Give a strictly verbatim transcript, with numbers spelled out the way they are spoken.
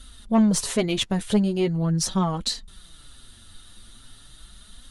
One must finish by flinging in one's heart.